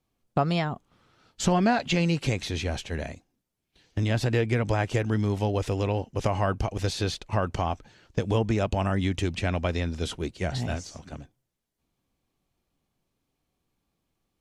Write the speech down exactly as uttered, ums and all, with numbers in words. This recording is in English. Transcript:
Bum me out. So I'm at Janie Cakes' yesterday. And yes, I did get a blackhead removal with a little, with a hard pop, with a cyst hard pop that will be up on our YouTube channel by the end of this week. Yes, nice. That's all coming.